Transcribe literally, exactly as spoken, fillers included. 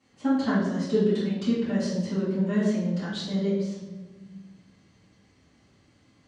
Sometimes I stood between two persons who were conversing and touched their lips.